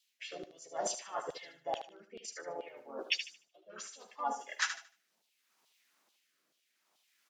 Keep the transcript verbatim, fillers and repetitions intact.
She was less positive that Murphy's earlier works, although still positive.